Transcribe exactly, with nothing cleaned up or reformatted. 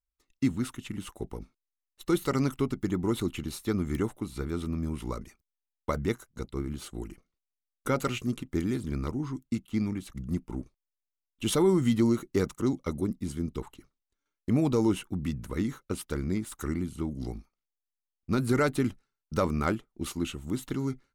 и выскочили скопом. С той стороны кто-то перебросил через стену веревку с завязанными узлами. Побег готовили с воли. Каторжники перелезли наружу и кинулись к Днепру. Часовой увидел их и открыл огонь из винтовки. Ему удалось убить двоих, остальные скрылись за углом. Надзиратель Давналь, услышав выстрелы,